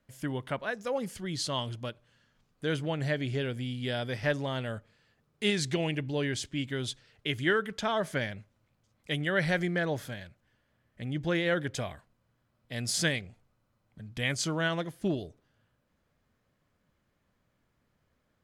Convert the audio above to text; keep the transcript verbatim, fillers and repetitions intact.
through a couple. It's only three songs, but there's one heavy hitter. The uh, the headliner is going to blow your speakers. If you're a guitar fan and you're a heavy metal fan and you play air guitar and sing and dance around like a fool,